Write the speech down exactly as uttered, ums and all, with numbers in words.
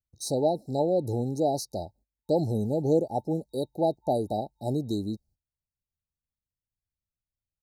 उत्सवाक नवो धोंड जो आसता तो म्हयनोभर आपूण एकवात पाळटा आनी देवी